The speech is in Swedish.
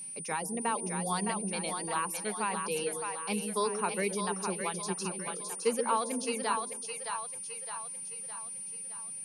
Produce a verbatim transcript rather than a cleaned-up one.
It drives in about one minute, lasts for five days, and full coverage in up to one to two minutes. Visit olive and june dot com.